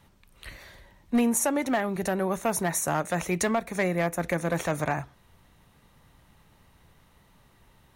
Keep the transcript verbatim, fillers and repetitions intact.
Ni'n symud mewn gyda nhw wythnos nesaf, felly dyma'r cyfeiriad ar gyfer y llyfrau.